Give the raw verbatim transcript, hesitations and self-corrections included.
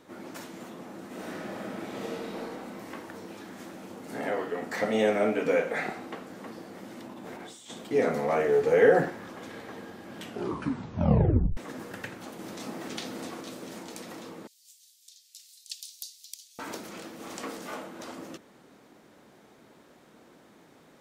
Now we're going to come in under that skin layer there.